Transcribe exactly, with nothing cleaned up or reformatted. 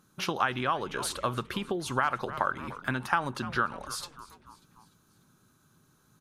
ideologist of the People's Radical Party and a talented journalist.